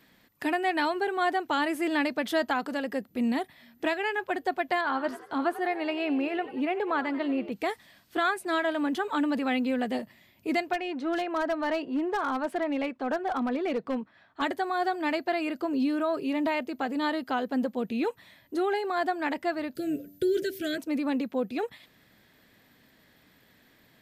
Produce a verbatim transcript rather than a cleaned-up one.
கடந்த நவம்பர் மாதம் பாரிஸில் நடைபெற்ற தாக்குதலுக்கு பின்னர் பிரகடனப்படுத்தப்பட்ட அவர் அவசர நிலையை மேலும் இரண்டு மாதங்கள் நீட்டிக்க பிரான்ஸ் நாடாளுமன்றம் அனுமதி வழங்கியுள்ளது. இதன்படி ஜூலை மாதம் வரை இந்த அவசர நிலை தொடர்ந்து அமலில் இருக்கும். அடுத்த மாதம் நடைபெற இருக்கும் யூரோ இரண்டாயிரத்தி பதினாறு கால்பந்து போட்டியும் ஜூலை மாதம் நடக்கவிருக்கும் டூர் தி பிரான்ஸ் மிதிவண்டி போட்டியும்